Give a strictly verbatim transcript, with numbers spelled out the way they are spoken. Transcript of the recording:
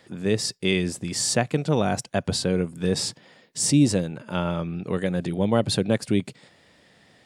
This is the second to last episode of this season. Um, we're going to do one more episode next week.